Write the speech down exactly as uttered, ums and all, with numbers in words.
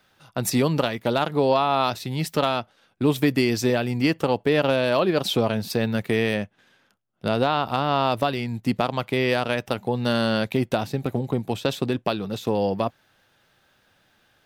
anzi Ondrejka, largo a sinistra lo svedese, all'indietro per Oliver Sørensen che la dà a Valenti, Parma che arretra con Keita, sempre comunque in possesso del pallone. Adesso va